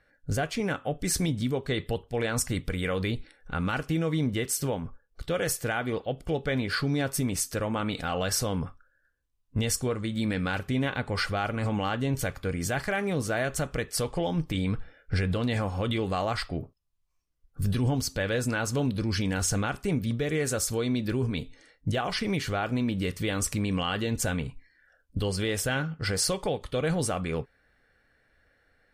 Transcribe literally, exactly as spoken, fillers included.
Začína opismi divokej podpolianskej prírody a Martinovým detstvom, ktoré strávil obklopený šumiacimi stromami a lesom. Neskôr vidíme Martina ako švárneho mládenca, ktorý zachránil zajaca pred sokolom tým, že do neho hodil valašku. V druhom speve s názvom Družina sa Martin vyberie za svojimi druhmi, ďalšími švárnymi detvianskymi mládencami. Dozvie sa, že sokol, ktorého zabil,